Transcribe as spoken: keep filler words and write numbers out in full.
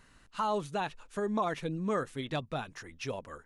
How's that for Martin Murphy, the Bantry jobber?